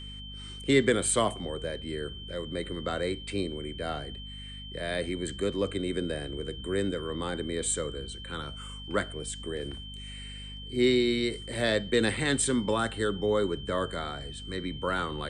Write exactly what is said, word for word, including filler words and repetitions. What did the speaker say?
He had been a sophomore that year. That would make him about eighteen when he died. Yeah, he was good looking even then, with a grin that reminded me of Soda's, a kind of reckless grin. He had been a handsome black-haired boy with dark eyes, maybe brown like